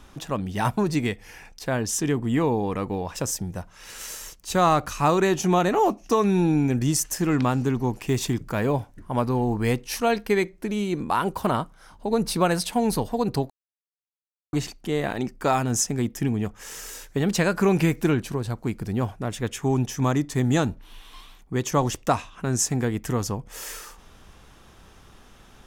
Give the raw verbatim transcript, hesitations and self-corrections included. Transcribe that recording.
처럼 야무지게 잘 쓰려고요 라고 하셨습니다. 자, 가을의 주말에는 어떤 리스트를 만들고 계실까요? 아마도 외출할 계획들이 많거나 혹은 집안에서 청소 혹은 독 계실 게 아닐까 하는 생각이 드는군요. 왜냐하면 제가 그런 계획들을 주로 잡고 있거든요. 날씨가 좋은 주말이 되면 외출하고 싶다 하는 생각이 들어서